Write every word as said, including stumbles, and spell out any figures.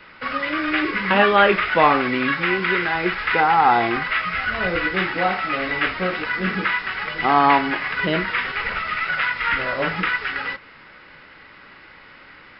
I like Barney. He's a nice guy. Oh, he's a big black man in the purple suit. Um, pimp? No.